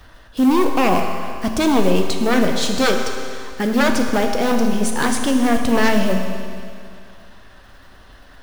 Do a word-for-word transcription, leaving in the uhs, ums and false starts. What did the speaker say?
He knew all, at any rate more than she did, and yet it might end in his asking her to marry him.